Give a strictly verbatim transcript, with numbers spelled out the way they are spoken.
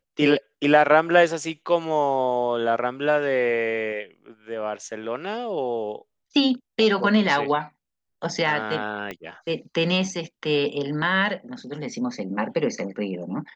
Y, la- y la Rambla es así como la Rambla de, de Barcelona o, Sí, pero o- con el sí. agua. O sea, te- Ah, ya. te- tenés este, el mar, nosotros le decimos el mar, pero es el río, ¿no?